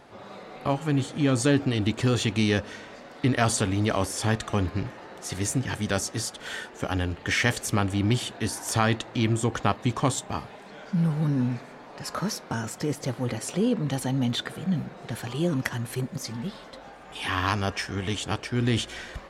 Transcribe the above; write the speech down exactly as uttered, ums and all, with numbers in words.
Auch wenn ich eher selten in die Kirche gehe, in erster Linie aus Zeitgründen. Sie wissen ja, wie das ist. Für einen Geschäftsmann wie mich ist Zeit ebenso knapp wie kostbar. Nun, das Kostbarste ist ja wohl das Leben, das ein Mensch gewinnen oder verlieren kann, finden Sie nicht? Ja, natürlich, natürlich.